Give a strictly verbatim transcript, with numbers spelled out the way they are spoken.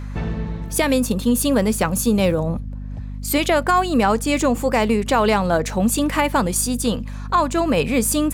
下面请听新闻的详细内容。随着高疫苗接种覆盖率照亮了重新开放的西境，澳洲每日新